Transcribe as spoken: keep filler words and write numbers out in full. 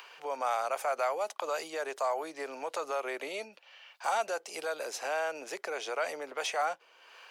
ومع رفع دعوات قضائية لتعويض المتضررين عادت إلى الأذهان ذكرى الجرائم البشعة